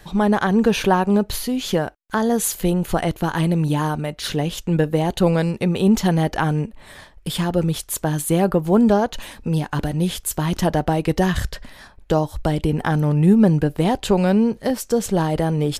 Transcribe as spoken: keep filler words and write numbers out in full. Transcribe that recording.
Auch meine angeschlagene Psyche. Alles fing vor etwa einem Jahr mit schlechten Bewertungen im Internet an. Ich habe mich zwar sehr gewundert, mir aber nichts weiter dabei gedacht. Doch bei den anonymen Bewertungen ist es leider nicht